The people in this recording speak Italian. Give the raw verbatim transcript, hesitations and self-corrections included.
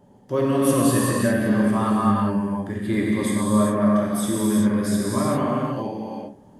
Poi non so se effettivamente lo fanno perché possono trovare un'attrazione per l'essere umano o